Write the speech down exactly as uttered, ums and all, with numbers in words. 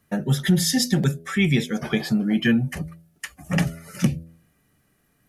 was consistent with previous earthquakes in the region.